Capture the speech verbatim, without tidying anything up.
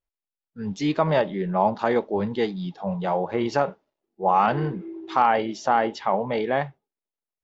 唔知今日元朗體育館嘅兒童遊戲室玩派晒籌未呢